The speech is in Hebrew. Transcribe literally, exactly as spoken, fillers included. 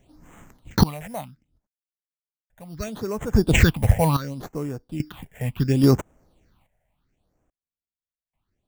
כל הזמן. כמובן שלא צריך להתעסק בכל רעיון סטואי עתיק כדי להיות